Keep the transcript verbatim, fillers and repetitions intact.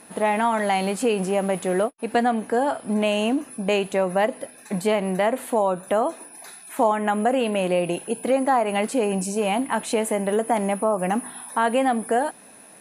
അത്രയാണ് ഓൺലൈനിൽ ചേഞ്ച് ചെയ്യാൻ പറ്റുള്ളൂ. ഇപ്പം നമുക്ക് name, date of birth, gender, photo, phone number, email I D ഇത്രയും കാര്യങ്ങൾ ചേഞ്ച് ചെയ്യാൻ അക്ഷയ സെൻറ്ററിൽ തന്നെ പോകണം. ആകെ നമുക്ക്